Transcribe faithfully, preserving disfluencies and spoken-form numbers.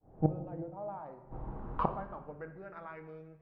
มึงอายุเท่าไหร่เขาไปสองคนเป็นเพื่อนอะไรมึง